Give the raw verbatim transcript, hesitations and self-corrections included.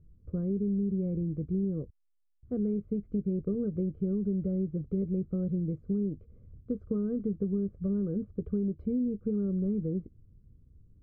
played in mediating the deal. At least sixty people have been killed in days of deadly fighting this week, described as the worst violence between the two nuclear-armed neighbours